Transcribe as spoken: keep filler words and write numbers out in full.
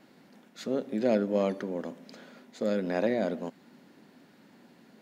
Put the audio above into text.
So இது அது பாட்டு ஓடும். ஸோ அது நிறையா இருக்கும்.